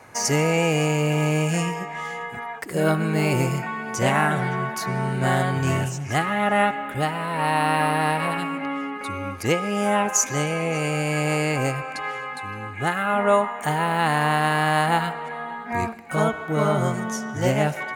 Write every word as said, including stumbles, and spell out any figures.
Say, cut me down to my knees. Night I cried, today I slept, tomorrow I pick up what's left.